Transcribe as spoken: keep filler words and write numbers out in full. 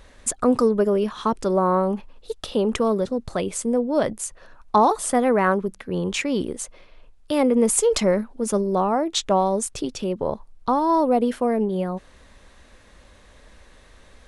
As Uncle Wiggily hopped along, he came to a little place in the woods, all set around with green trees. And in the center was a large doll's tea table, all ready for a meal.